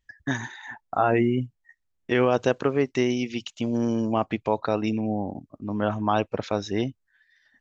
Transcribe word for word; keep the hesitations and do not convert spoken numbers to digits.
Aí eu até aproveitei e vi que tinha um- uma pipoca ali no, no meu armário para fazer.